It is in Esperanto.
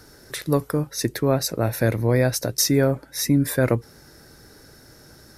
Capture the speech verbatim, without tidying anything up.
En la loĝloko situas la fervoja stacio Simferopolo.